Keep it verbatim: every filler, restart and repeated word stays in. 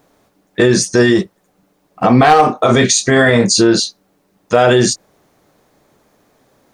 is the amount of experiences that is